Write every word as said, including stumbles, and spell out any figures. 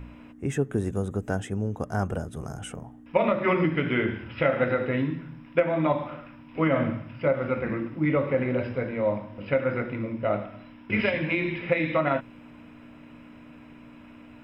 és a közigazgatási munka ábrázolása. Vannak jól működő szervezeteink, de vannak olyan szervezetek, hogy újra kell éleszteni a szervezeti munkát. tizenhét helyi tanács